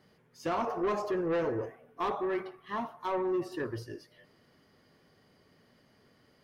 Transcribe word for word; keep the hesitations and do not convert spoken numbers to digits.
South Western Railway operate half-hourly services